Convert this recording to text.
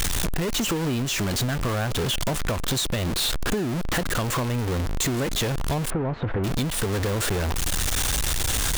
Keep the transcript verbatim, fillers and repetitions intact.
to purchase all the instruments and apparatus of Doctor Spence, who had come from England to lecture on philosophy in Philadelphia.